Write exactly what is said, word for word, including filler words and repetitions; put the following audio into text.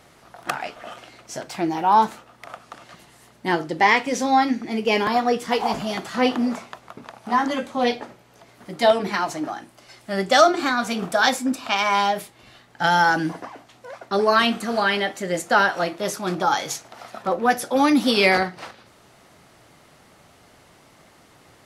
Alright, so turn that off. Now the back is on, and again, I only tighten it hand tightened. Now I'm going to put the dome housing on. Now the dome housing doesn't have um, a line to line up to this dot like this one does. But what's on here